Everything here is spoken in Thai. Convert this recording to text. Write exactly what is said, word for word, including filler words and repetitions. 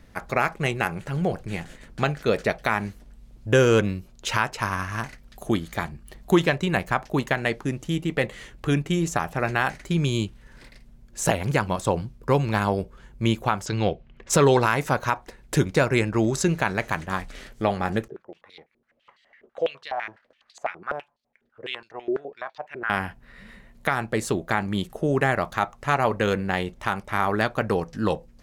อักรักในหนังทั้งหมดเนี่ยมันเกิดจากการเดินช้าๆคุยกันคุยกันที่ไหนครับคุยกันในพื้นที่ที่เป็นพื้นที่สาธารณะที่มีแสงอย่างเหมาะสมร่มเงามีความสงบสโลว์ไลฟ์ครับถึงจะเรียนรู้ซึ่งกันและกันได้ลองมานึกถึงกรุงเทพคงจะสามารถเรียนรู้และพัฒนาการไปสู่การมีคู่ได้หรอครับถ้าเราเดินในทางเท้าแล้วกระโดดหลบ